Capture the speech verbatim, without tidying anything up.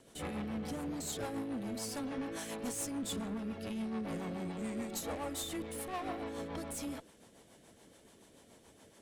全欣賞了心，一聲再見猶如在説謊，不知